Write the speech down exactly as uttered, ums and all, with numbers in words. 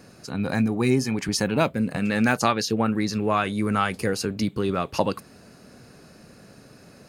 and the, and the ways in which we set it up. And, and, and that's obviously one reason why you and I care so deeply about public